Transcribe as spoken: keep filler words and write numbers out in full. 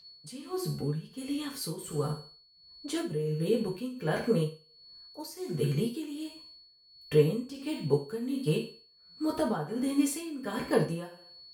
مجھے اس بوڑھی کے لیے افسوس ہوا جب ریلوے بکنگ کلرک نے اسے دہلی کے لیے ٹرین ٹکٹ بک کرنے کے متبادل دینے سے انکار کر دیا۔